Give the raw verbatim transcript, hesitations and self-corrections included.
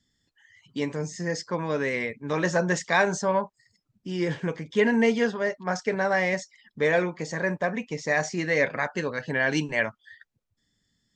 Y entonces es como de, no les dan descanso y lo que quieren ellos ve- más que nada es ver algo que sea rentable y que sea así de rápido, que generar dinero.